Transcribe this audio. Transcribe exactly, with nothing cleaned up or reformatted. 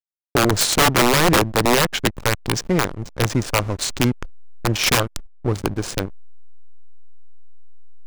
and was so delighted that he actually clapped his hands as he saw how steep and sharp was the descent.